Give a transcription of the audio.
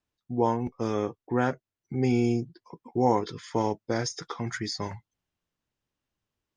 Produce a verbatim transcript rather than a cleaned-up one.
won a Grammy Award for Best Country Song.